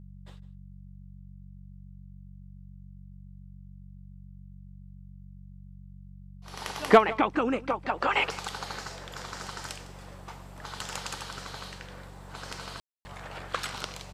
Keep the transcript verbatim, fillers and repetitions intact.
Go, Nick, go, go, Nick, go, go, go, Nick!